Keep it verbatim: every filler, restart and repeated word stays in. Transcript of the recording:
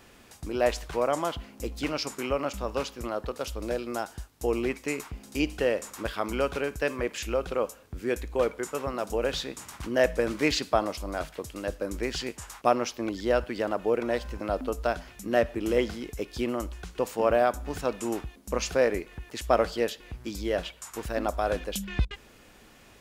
μιλάει στη χώρα μας. Εκείνος ο πυλώνας που θα δώσει τη δυνατότητα στον Έλληνα πολίτη, είτε με χαμηλότερο είτε με υψηλότερο βιωτικό επίπεδο, να μπορέσει να επενδύσει πάνω στον εαυτό του, να επενδύσει πάνω στην υγεία του, για να μπορεί να έχει τη δυνατότητα να επιλέγει εκείνον το φορέα που θα του προσφέρει τις παροχές υγείας που θα είναι απαραίτητες.